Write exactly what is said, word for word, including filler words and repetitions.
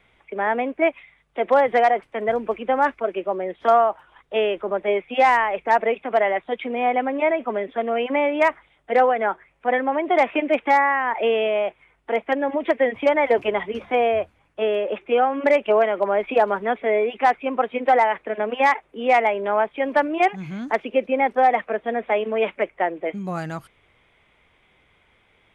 aproximadamente. Se puede llegar a extender un poquito más porque comenzó, eh, como te decía, estaba previsto para las ocho y media de la mañana y comenzó a nueve y media, pero bueno, por el momento la gente está eh, prestando mucha atención a lo que nos dice eh, este hombre, que bueno, como decíamos, no se dedica cien por ciento a la gastronomía y a la innovación también, uh-huh. así que tiene a todas las personas ahí muy expectantes. Bueno.